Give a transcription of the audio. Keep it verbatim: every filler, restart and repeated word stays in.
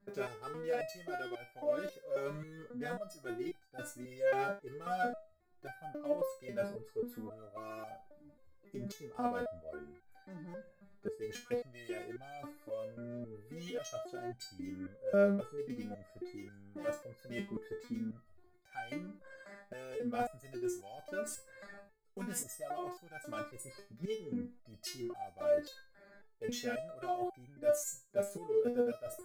Heute haben wir ein Thema dabei für euch. Ähm, wir haben uns überlegt, dass wir immer davon ausgehen, dass unsere Zuhörer im Team arbeiten wollen. Mhm. Deswegen sprechen wir ja immer von, wie erschaffst du ein Team, äh, was sind die Bedingungen für Team, was funktioniert gut für Team, Time, äh, im wahrsten Sinne des Wortes. Und es ist ja aber auch so, dass manche sich gegen die Teamarbeit entscheiden oder auch gegen das, das Solo, äh, das